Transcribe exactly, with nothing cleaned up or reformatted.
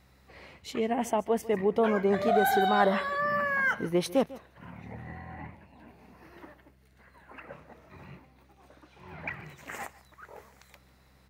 Și era să apăs pe butonul de închide filmarea. Ești deștept.